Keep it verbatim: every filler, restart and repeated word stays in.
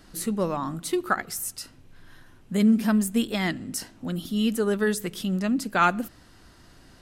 who belong to Christ. Then comes the end, when he delivers the kingdom to God the Father.